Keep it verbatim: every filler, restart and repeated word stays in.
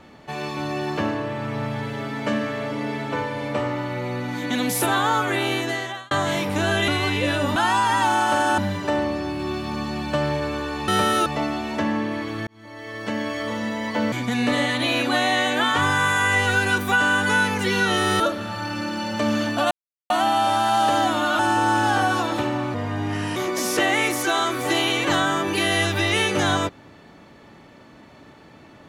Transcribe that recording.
And I'm sorry that I couldn't do you more. And anywhere I would have followed you. Oh, say something, I'm giving up.